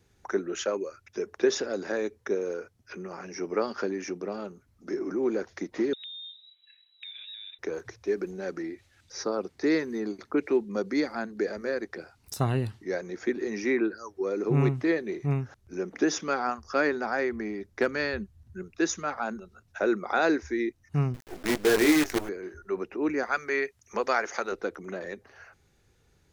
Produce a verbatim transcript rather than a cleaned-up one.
كله سوا. بتسأل هيك إنه عن جبران خليل جبران، بيقولوا لك كتاب ككتاب النبي صار تاني الكتب مبيعا بأمريكا. صحيح. يعني في الإنجيل الأول هو الثاني. لم تسمع عن قايل نعيمي كمان، لم تسمع عن هالمعالفي بباريس، وبتقول يا عمي ما بعرف حضرتك منين،